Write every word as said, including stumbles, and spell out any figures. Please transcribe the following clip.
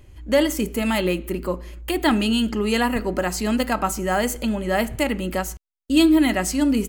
del sistema eléctrico, que también incluye la recuperación de capacidades en unidades térmicas y en generación